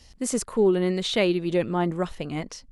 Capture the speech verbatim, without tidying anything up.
This is cool and in the shade if you don't mind roughing it.